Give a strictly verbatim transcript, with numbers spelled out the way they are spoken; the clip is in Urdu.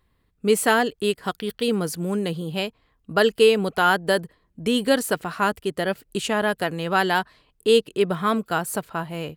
مثال ایک حقیقی مضمون نہیں ہے بلکہ متعدد دیگر صفحات کی طرف اشارہ کرنے والا ایک ابہام کا صفحہ ہے۔